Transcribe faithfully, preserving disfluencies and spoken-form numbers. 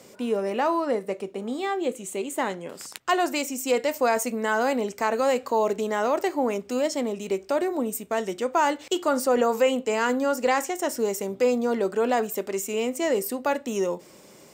partido de la U desde que tenía dieciséis años. A los diecisiete fue asignado en el cargo de coordinador de juventudes en el directorio municipal de Yopal y con solo veinte años, gracias a su desempeño, logró la vicepresidencia de su partido.